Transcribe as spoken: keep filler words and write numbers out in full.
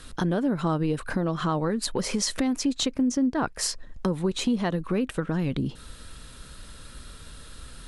Another hobby of Colonel Howard's was his fancy chickens and ducks, of which he had a great variety.